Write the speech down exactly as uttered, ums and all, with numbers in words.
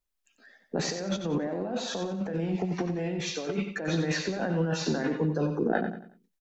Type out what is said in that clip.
Les seves novel·les solen tenir un component històric que es mescla en un escenari contemporani.